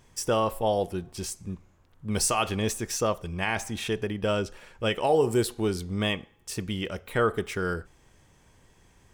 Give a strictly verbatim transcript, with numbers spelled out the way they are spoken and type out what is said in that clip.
stuff, all the just misogynistic stuff, the nasty shit that he does. Like, all of this was meant to be a caricature